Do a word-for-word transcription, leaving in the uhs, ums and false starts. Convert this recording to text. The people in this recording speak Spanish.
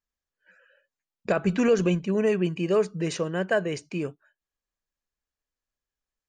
Capítulos veintiuno y veintidós de Sonata de estío.